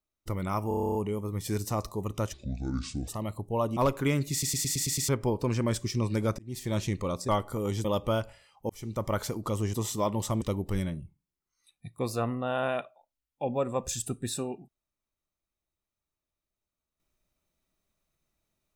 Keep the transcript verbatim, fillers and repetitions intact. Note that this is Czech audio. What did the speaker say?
tam je návod, jo, vezmeš si zrcátko, vrtačku, sám jako poladí, ale klienti si, si, si, si, si se po tom, že mají zkušenost negativní s finančními poradci, tak že to je lépe, ovšem ta praxe ukazuje, že to zvládnou sami, tak úplně není. Jako za mne oba dva přístupy jsou